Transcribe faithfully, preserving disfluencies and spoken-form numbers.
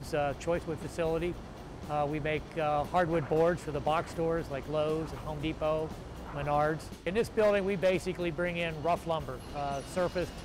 It's a Choicewood facility. Uh, we make uh, hardwood boards for the box stores like Lowe's and Home Depot, Menards. In this building, we basically bring in rough lumber, uh, surfaced